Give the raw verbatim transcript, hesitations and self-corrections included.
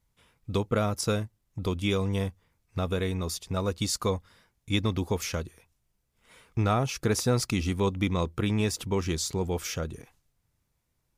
Do práce, do dielne, na verejnosť, na letisko, jednoducho všade. Náš kresťanský život by mal priniesť Božie slovo všade.